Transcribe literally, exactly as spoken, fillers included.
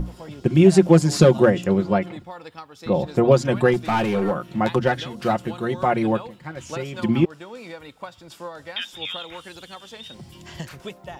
The music wasn't so great. There was like, go. There wasn't a great body of work. Michael Jackson dropped a great body of work and kind of saved the music. We're doing. You have any questions for our guests? We'll try to work it into the conversation. With that.